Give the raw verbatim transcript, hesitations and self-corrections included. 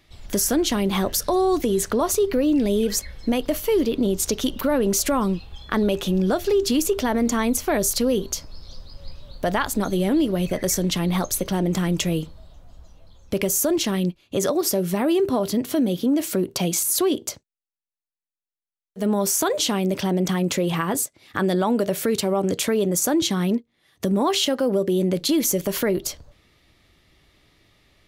The sunshine helps all these glossy green leaves make the food it needs to keep growing strong and making lovely juicy clementines for us to eat. But that's not the only way that the sunshine helps the clementine tree. Because sunshine is also very important for making the fruit taste sweet. The more sunshine the clementine tree has, and the longer the fruit are on the tree in the sunshine, the more sugar will be in the juice of the fruit.